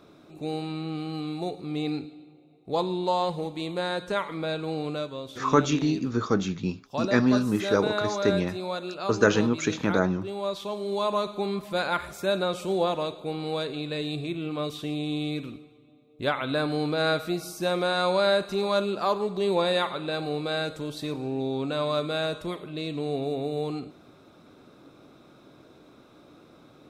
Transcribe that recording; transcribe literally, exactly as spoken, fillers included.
Wchodzili i wychodzili i Emil myślał o Krystynie, o zdarzeniu przy śniadaniu. يعلم ما في السماوات والأرض ويعلم ما تسرون وما تعلنون